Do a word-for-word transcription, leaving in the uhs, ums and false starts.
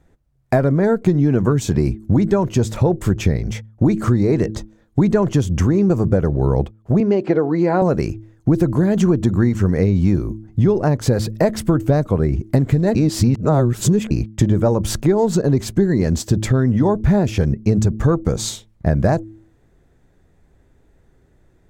At American University, we don't just hope for change, we create it. We don't just dream of a better world, we make it a reality. With a graduate degree from A U, you'll access expert faculty and connect to develop skills and experience to turn your passion into purpose. And that